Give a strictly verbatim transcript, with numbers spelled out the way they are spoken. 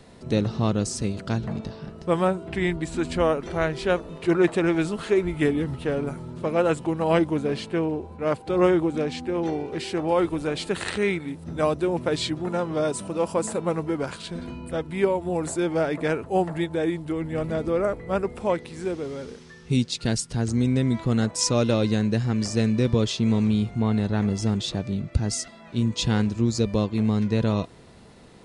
دلها را صیقل می‌دهد. و من توی این بیست و چهار پنج شب جلوی تلویزیون خیلی گریه می‌کردم. فقط از گناه‌های گذشته و رفتارهای گذشته و اشتباههای گذشته خیلی نادم و پشیمونم و از خدا خواستم منو ببخشه و بیامرزه و اگر عمری در این دنیا ندارم منو پاکیزه ببره. هیچ کس تضمین نمی کند سال آینده هم زنده باشیم و میهمان رمضان شویم. پس این چند روز باقی مانده را